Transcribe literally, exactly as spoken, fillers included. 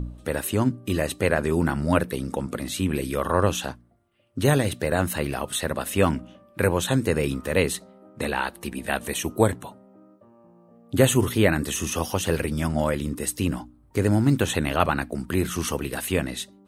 desesperación y la espera de una muerte incomprensible y horrorosa, ya la esperanza y la observación, rebosante de interés, de la actividad de su cuerpo. Ya surgían ante sus ojos el riñón o el intestino, que de momento se negaban a cumplir sus obligaciones